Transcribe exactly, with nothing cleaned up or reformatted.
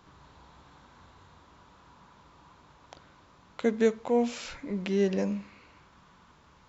кобяков гелен